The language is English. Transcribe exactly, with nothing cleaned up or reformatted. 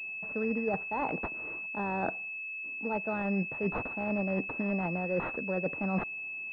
three D effect. Uh, like on page ten and eighteen, I noticed where the panels